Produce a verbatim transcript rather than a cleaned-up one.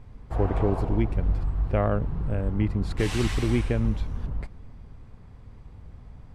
before the close of the weekend. There are uh, meetings scheduled for the weekend.